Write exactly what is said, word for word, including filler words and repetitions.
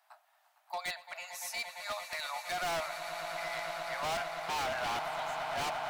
con el principio de lograr eh, llevar a la sociedad